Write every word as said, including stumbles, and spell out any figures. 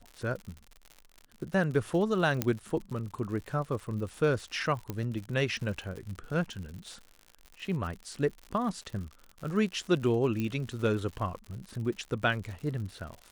certain. But then, before the languid footman could recover from the first shock of indignation at her impertinence, she might slip past him and reach the door leading to those apartments in which the banker hid himself.